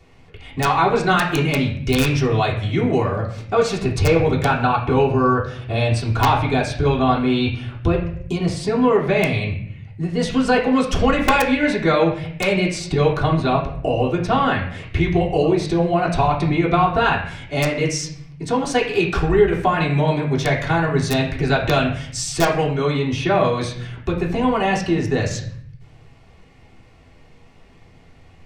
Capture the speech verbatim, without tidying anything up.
Now, I was not in any danger like you were. That was just a table that got knocked over and some coffee got spilled on me. But in a similar vein, this was like almost twenty-five years ago, and it still comes up all the time. People always still want to talk to me about that. And it's it's almost like a career-defining moment, which I kind of resent because I've done several million shows. But the thing I want to ask you is this.